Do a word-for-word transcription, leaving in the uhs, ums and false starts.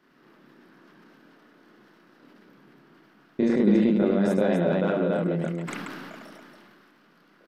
Es que Digital no está en la tabla también.